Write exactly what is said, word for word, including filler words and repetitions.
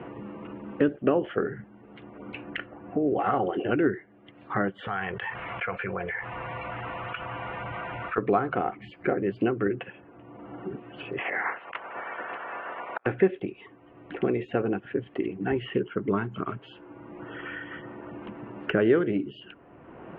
It's Belfer. Oh wow, another hard signed trophy winner. For Blackhawks, card is numbered. Let's see here. A fifty. twenty-seven of fifty. Nice hit for Blackhawks. Coyotes.